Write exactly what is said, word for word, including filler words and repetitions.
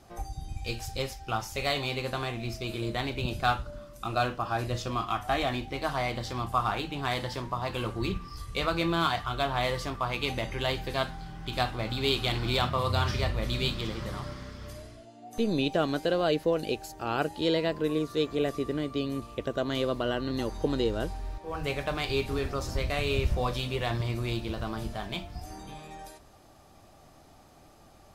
X S plus එකයි මේ දෙක තමයි රිලීස් වෙයි කියලා හිතන්නේ. ඉතින් එකක් අඟල් පහයි දශම අටයි අනිත් එක හයයි දශම පහයි. ඉතින් හයයි දශම පහ එක ලොකුයි. ඒ වගේම අඟල් හයයි දශම පහ එකේ බැටරි ලයිෆ් එකත් ටිකක් වැඩි වෙයි. කියන්නේ මිලි අම්පවර් ගන්න ටිකක් වැඩි වෙයි කියලා හිතනවා. ඉතින් මීට අමතරව iPhone X R කියලා එකක් රිලීස් වෙයි කියලා හිතනවා. ඉතින් හෙට තමයි ඒවා බලන්න ඕනේ ඔක්කොම දේවල්. ෆෝන් දෙකටම A twelve processor එකයි four G B RAM එකකුයි කියලා තමයි හිතන්නේ.